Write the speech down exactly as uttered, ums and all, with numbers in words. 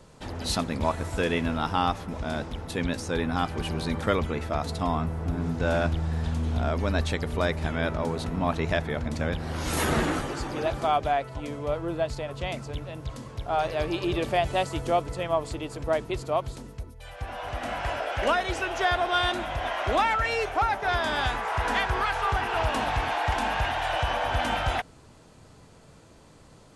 Something like a thirteen and a half, uh, two minutes thirteen and a half, which was an incredibly fast time. And uh, uh, when that checker flag came out, I was mighty happy, I can tell you. Basically, that far back, you uh, really don't stand a chance. And, and uh, you know, he, he did a fantastic job. The team obviously did some great pit stops. Ladies and gentlemen, Larry Perkins and Russell Ingall.